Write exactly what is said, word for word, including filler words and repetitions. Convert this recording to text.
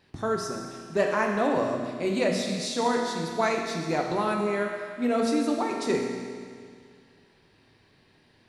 person that I know of. And yes, she's short, she's white, she's got blonde hair. You know, she's a white chick.